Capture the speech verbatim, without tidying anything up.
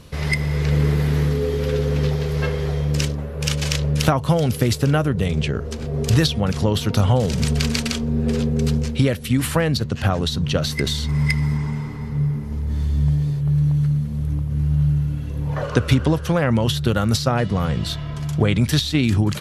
Falcone faced another danger, this one closer to home. He had few friends at the Palace of Justice. The people of Palermo stood on the sidelines, waiting to see who would